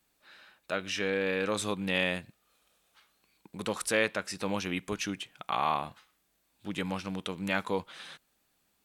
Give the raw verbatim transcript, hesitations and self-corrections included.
Takže rozhodne, kto chce, tak si to môže vypočuť a bude možno mu to nejako